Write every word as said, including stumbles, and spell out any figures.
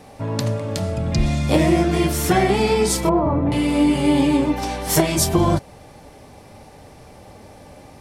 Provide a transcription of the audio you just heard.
Ele fez por mim, fez por